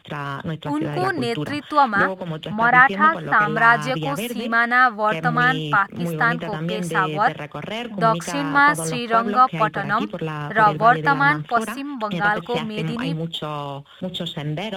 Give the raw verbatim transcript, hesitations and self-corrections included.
उनको नेतृत्वमा मराठा साम्राज्यको सिमाना वर्तमान पाकिस्तानको पेशावर, दक्षिणमा श्रीरङ्गपट्टनम र वर्तमान पश्चिम बङ्गालको मेदिनी